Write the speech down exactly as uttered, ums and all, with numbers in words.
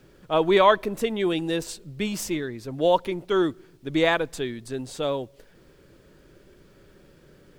Uh, we are continuing this B series and walking through the Beatitudes, and so